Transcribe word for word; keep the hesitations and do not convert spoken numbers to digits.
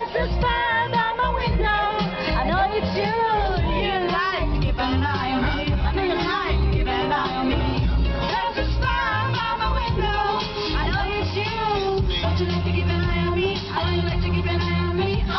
This fire by my window. I know it's you. You like to keep an eye on me. I know you like to keep an eye on me. There's this fire by my window. I know it's you. Don't you like to keep an eye on me? I know you like to keep an eye on me.